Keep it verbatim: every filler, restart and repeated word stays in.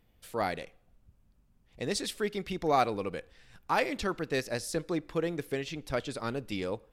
Friday. And this is freaking people out a little bit. I interpret this as simply putting the finishing touches on a deal